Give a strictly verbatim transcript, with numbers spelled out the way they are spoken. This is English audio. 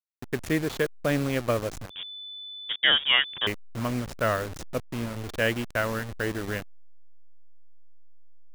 We could see the ship plainly above us now, among the stars, up beyond the shaggy towering crater rim.